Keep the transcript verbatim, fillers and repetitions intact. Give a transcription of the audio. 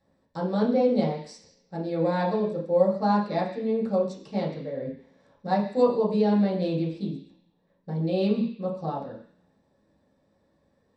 On Monday next, on the arrival of the four o'clock afternoon coach at Canterbury, my foot will be on my native heath, my name McClobber.